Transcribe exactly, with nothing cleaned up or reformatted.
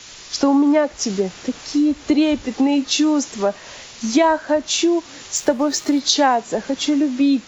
что у меня к тебе такие трепетные чувства. Я хочу с тобой встречаться, хочу любить